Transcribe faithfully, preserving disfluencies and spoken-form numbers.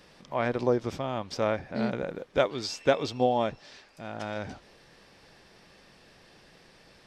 I had to leave the farm. So uh, mm. that, that was that was my. Uh,